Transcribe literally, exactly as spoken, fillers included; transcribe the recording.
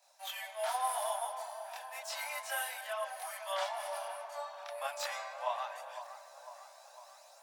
住我，你此際又回眸，問情懷。